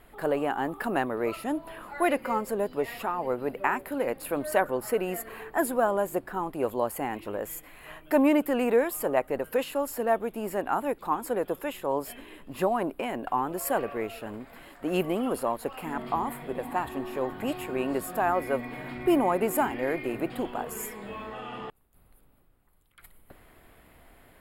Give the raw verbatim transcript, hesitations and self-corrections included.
Kalayaan commemoration, where the consulate was showered with accolades from several cities as well as the County of Los Angeles. Community leaders, selected officials, celebrities, and other consulate officials joined in on the celebration. The evening was also capped off with a fashion show featuring the styles of Pinoy designer David Tupas.